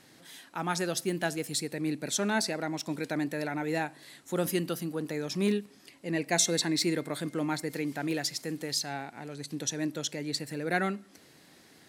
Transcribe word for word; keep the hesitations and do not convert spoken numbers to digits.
a más de doscientas diecisiete mil personas. Si hablamos concretamente de la Navidad, fueron ciento cincuenta y dos mil. En el caso de San Isidro, por ejemplo, más de treinta mil asistentes a, a los distintos eventos que allí se celebraron.